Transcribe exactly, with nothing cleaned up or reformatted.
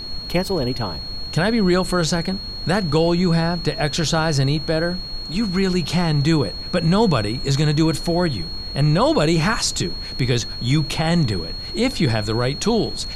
Cancel anytime. Can I be real for a second? That goal you have to exercise and eat better, you really can do it, but nobody is going to do it for you. And nobody has to, because you can do it if you have the right tools.